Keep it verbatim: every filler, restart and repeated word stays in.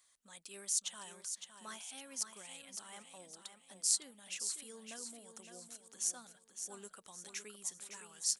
My dearest child, my hair is grey and I am old, and soon I shall feel no more the warmth of the sun, or look upon the trees and flowers.